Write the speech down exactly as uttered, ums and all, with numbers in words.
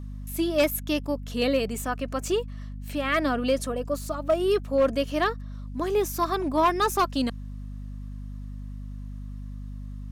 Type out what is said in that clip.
सिएसकेको खेल हेरिसकेपछि फ्यानहरूले छोडेको सबै फोहोर देखेर मैले सहन गर्न सकिनँ।